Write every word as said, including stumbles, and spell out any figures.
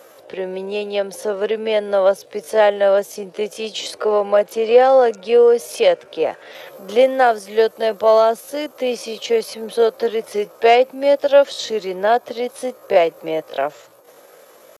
применением современного специального синтетического материала геосетки. Длина взлетной полосы тысяча семьсот тридцать пять метров, ширина тридцать пять метров.